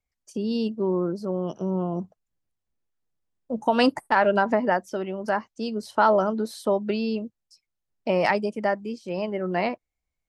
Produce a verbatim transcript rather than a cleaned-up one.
artigos, um, um, um comentário, na verdade, sobre uns artigos falando sobre é, a identidade de gênero, né?